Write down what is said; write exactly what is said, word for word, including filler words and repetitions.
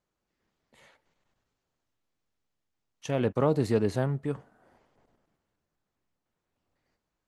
Cioè le protesi, ad esempio?